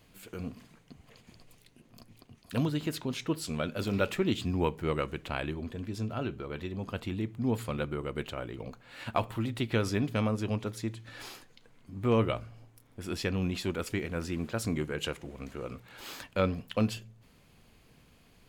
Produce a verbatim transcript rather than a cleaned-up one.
ähm, da muss ich jetzt kurz stutzen, weil also natürlich nur Bürgerbeteiligung, denn wir sind alle Bürger. Die Demokratie lebt nur von der Bürgerbeteiligung. Auch Politiker sind, wenn man sie runterzieht, Bürger. Es ist ja nun nicht so, dass wir in einer Sieben-Klassen-Gesellschaft wohnen würden. Ähm, und